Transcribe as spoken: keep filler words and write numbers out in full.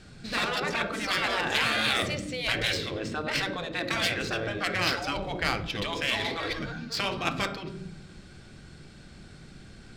Da un sacco di tempo. Sì, sì. Capisco, è stato un sacco di tempo. È sempre pagato, gioco calcio. Insomma, ha fatto un